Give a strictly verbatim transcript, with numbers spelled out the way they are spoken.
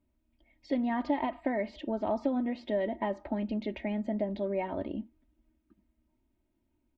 Sunyata at first was also understood as pointing to transcendental reality.